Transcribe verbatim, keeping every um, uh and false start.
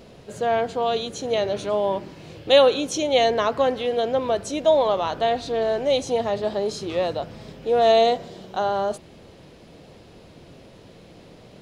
虽然说一七年的时候没有一七年拿冠军的那么激动了吧，但是内心还是很喜悦的，因为呃。